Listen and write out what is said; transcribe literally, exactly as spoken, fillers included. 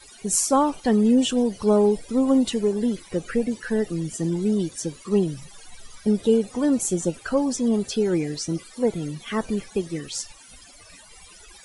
The soft, unusual glow threw into relief the pretty curtains and wreaths of green, and gave glimpses of cozy interiors and flitting, happy figures.